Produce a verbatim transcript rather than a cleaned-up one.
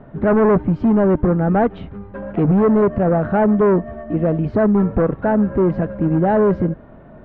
Entramos a la oficina de Pronamach, que viene trabajando y realizando importantes actividades en